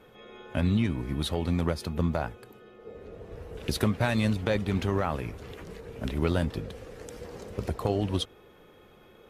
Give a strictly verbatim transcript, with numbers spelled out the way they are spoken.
and knew he was holding the rest of them back. His companions begged him to rally, and he relented, but the cold was